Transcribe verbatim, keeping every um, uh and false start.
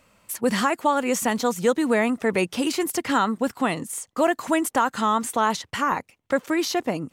With high-quality essentials you'll be wearing for vacations to come with Quince. Go to quince.com slash pack for free shipping